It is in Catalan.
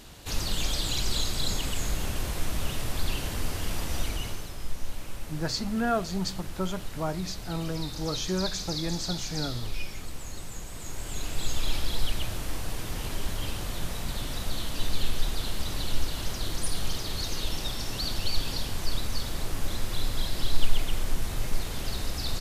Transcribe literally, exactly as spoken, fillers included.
Designa els inspectors actuaris en la incoació d'expedients sancionadors.